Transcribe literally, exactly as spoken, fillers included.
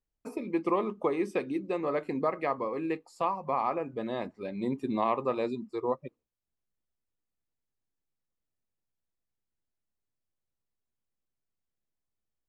بس البترول كويسة جدا، ولكن برجع بقول لك صعبة على البنات، لأن أنت النهاردة لازم تروحي.